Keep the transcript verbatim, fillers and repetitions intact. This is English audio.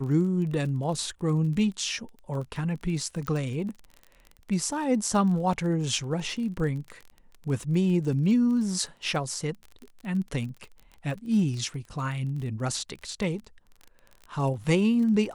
rude and moss-grown beach or canopies the glade, beside some water's rushy brink, with me the muse shall sit and think, at ease reclined in rustic state, how vain the